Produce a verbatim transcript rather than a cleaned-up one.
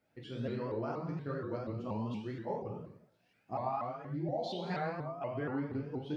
and they are allowed to carry weapons on the street openly. Uh, you also have a very difficult